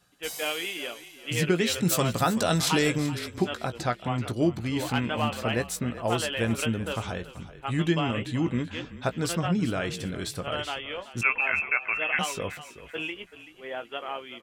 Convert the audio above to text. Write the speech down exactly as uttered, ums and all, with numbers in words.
Sie berichten von Brandanschlägen, Spuckattacken, Drohbriefen und verletzten, ausgrenzendem Verhalten. Jüdinnen und Juden hatten es noch nie leicht in Österreich.